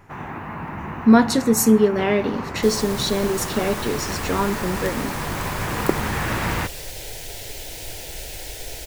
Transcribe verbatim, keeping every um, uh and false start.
Much of the singularity of Tristram Shandy's characters is drawn from Burton.